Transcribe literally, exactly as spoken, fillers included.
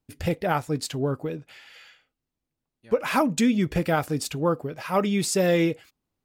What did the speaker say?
picked athletes to work with. Yep. But how do you pick athletes to work with? How do you say,